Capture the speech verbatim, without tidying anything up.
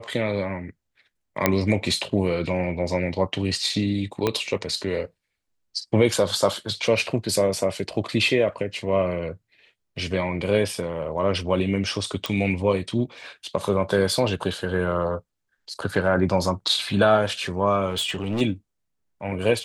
pris un, un, un logement qui se trouve euh, dans, dans un endroit touristique ou autre, tu vois, parce que euh, je trouvais que ça, ça, tu vois, je trouve que ça, ça fait trop cliché après, tu vois. euh, je vais en Grèce, euh, voilà, je vois les mêmes choses que tout le monde voit et tout. C'est pas très intéressant. J'ai préféré, euh, j'ai préféré aller dans un petit village, tu vois, euh, sur une île en Grèce.